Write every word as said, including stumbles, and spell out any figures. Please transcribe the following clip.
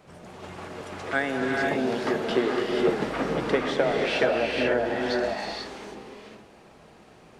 I ain't easy with your kid. You take sorry shot up your ass.